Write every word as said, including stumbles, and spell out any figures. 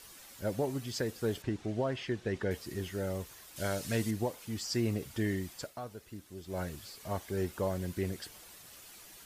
Uh, what would you say to those people? Why should they go to Israel? Uh, maybe what have you seen it do to other people's lives after they've gone and been exposed?